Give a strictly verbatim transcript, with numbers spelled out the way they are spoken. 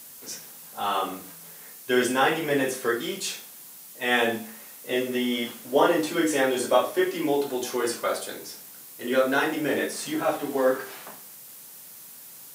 Um, there's ninety minutes for each, and in the one and two exam there's about fifty multiple choice questions. And you have ninety minutes, so you have to work